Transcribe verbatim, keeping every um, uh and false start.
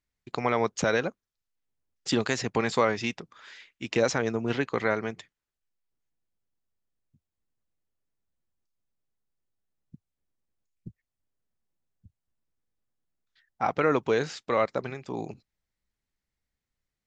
y como la mozzarella, sino que se pone suavecito y queda sabiendo muy rico realmente. Ah, pero lo puedes probar también en tu,